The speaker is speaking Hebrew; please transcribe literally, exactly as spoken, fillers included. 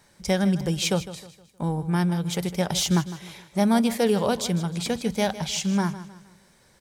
יותר מתביישות, או מה מרגישות יותר אשמה. זה מאוד יפה לראות שהן מרגישות יותר אשמה.